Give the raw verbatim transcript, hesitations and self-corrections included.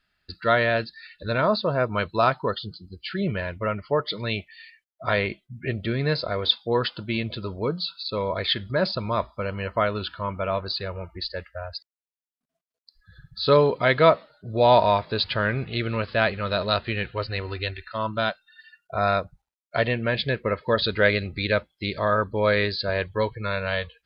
Dryads, and then I also have my black orcs into the tree man, but unfortunately I in doing this I was forced to be into the woods, so I should mess them up, but I mean if I lose combat obviously I won't be steadfast. So I got Waaagh off this turn. Even with that, you know, that left unit wasn't able to get into combat. Uh, I didn't mention it, but of course the dragon beat up the R boys. I had broken and I had